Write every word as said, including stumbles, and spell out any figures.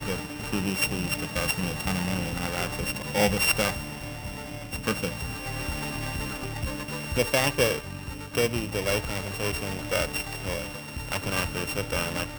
the previously surpassed me a ton of money and have access to all this stuff for free. The fact that there be delay compensation is such that I can actually sit there and like